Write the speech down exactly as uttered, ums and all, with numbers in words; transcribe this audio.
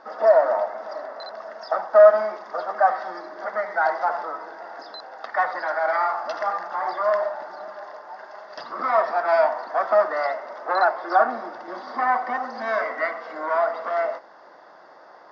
本当に難しい場面があります。しかしながら保管会場指導者の下でごがつより一生懸命練習をして